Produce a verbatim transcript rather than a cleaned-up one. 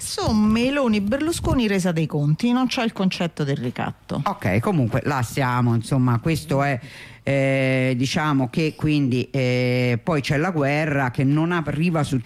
Insomma, Meloni Berlusconi resa dei conti, non c'è il concetto del ricatto. Ok, comunque là siamo, insomma, questo è eh, diciamo che quindi eh, poi c'è la guerra che non arriva su